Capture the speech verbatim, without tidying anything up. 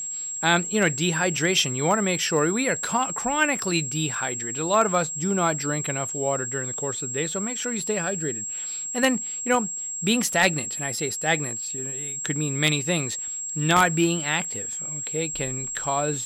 Um, you know, dehydration. You want to make sure we are co- chronically dehydrated. A lot of us do not drink enough water during the course of the day, so make sure you stay hydrated. And then, you know, being stagnant, and I say stagnant, it could mean many things. Not being active, okay, can cause